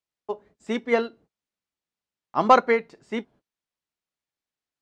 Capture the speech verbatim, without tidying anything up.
CPL, Amberpet, C